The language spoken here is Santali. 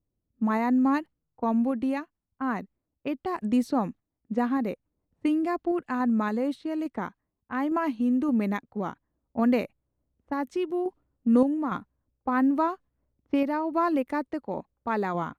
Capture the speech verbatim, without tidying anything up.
ᱢᱟᱭᱟᱱᱢᱟᱨ, ᱠᱚᱢᱵᱳᱰᱤᱭᱟ ᱟᱨ ᱮᱴᱟᱜ ᱫᱤᱥᱚᱢ ᱡᱟᱦᱟᱸᱨᱮ ᱥᱤᱝᱜᱟᱯᱩᱨ ᱟᱨ ᱢᱟᱞᱚᱭᱮᱥᱤᱭᱟ ᱞᱮᱠᱟ ᱟᱭᱢᱟ ᱦᱤᱱᱫᱩ ᱢᱮᱱᱟᱜ ᱠᱚᱣᱟ, ᱚᱸᱰᱮ ᱥᱟᱪᱤᱵᱩ ᱱᱳᱝᱢᱟ ᱯᱟᱱᱵᱟ ᱪᱮᱨᱟᱣᱵᱟ ᱞᱮᱠᱟᱛᱮᱠᱚ ᱯᱟᱞᱟᱣᱟ ᱾